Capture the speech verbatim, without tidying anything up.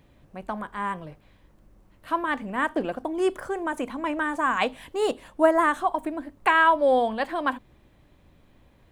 ไม่ต้องมาอ้างเลยถ้ามาถึงหน้าตึกแล้วก็ต้องรีบขึ้นมาสิทำไมมาสายนี่เวลาเข้าออฟฟิศมันคือเก้าโมงแล้วเธอมา